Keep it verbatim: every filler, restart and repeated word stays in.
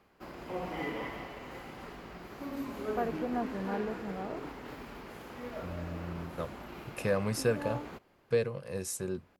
Parque Nacional Los Nevados. Mm, no, queda muy cerca, pero es el